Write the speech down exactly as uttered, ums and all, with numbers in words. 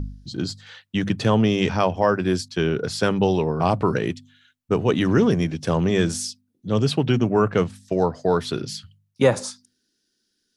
is you could tell me how hard it is to assemble or operate, but what you really need to tell me is, no, this will do the work of four horses. Yes.